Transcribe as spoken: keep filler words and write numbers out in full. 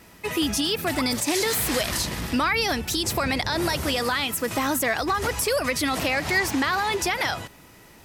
R P G for the Nintendo Switch. Mario and Peach form an unlikely alliance with Bowser, along with two original characters, Mallow and Geno.